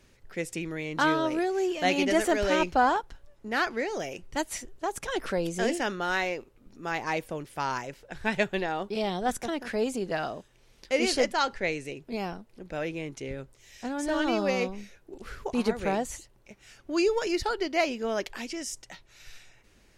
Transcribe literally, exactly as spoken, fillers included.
Christy, Marie, and Julie. Oh, really? I like mean, it doesn't, doesn't really, pop up? Not really. That's that's kind of crazy. At least on my my iPhone five. I don't know. Yeah, that's kind of crazy, though. It we is. Should, it's all crazy. Yeah. What are you going to do? I don't so know. So anyway, who Be are depressed? We? Well, you, what you told today, you go like, I just,